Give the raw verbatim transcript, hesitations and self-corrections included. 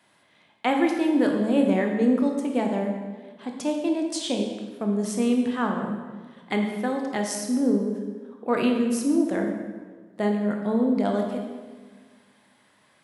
Everything that lay there mingled together, had taken its shape from the same power, and felt as smooth, or even smoother, than her own delicate